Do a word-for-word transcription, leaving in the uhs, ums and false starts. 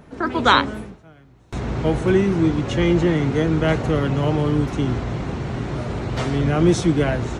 Purple dots. Hopefully we'll be changing and getting back to our normal routine. I mean, I miss you guys.